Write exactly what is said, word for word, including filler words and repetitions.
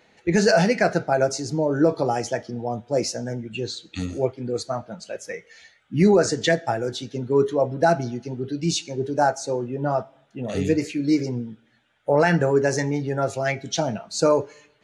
Because a helicopter pilot is more localized, like in one place, and then you just mm. work in those mountains, let's say. You as a jet pilot, you can go to Abu Dhabi, you can go to this, you can go to that. So you're not, you know, mm. even if you live in Orlando, it doesn't mean you're not flying to China. So